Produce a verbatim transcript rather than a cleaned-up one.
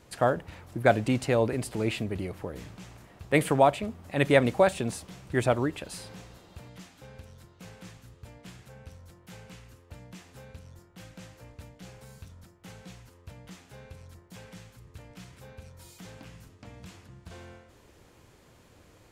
card, we've got a detailed installation video for you. Thanks for watching, and if you have any questions, here's how to reach us.